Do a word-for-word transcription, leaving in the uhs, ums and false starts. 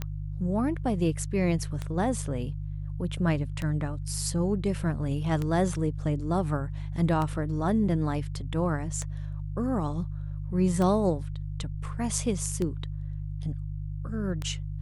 Warned by the experience with Leslie, which might have turned out so differently had Leslie played lover and offered London life to Doris, Earl resolved to press his suit and urge